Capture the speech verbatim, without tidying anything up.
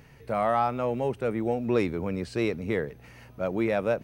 I know most of you won't believe it when you see it and hear it, but we have that